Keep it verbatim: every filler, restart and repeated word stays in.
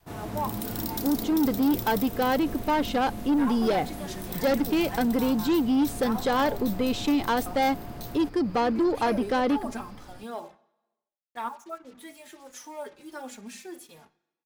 झुंड दी आधिकारिक भाशा हिंदी ऐ, जदके अंग्रेजी गी संचार उद्देश्यें आस्तै इक बाद्धू आधिकारिक。然后说你最近是不是出了遇到什么事情？